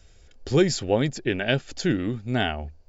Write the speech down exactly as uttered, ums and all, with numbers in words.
Place white in F two now.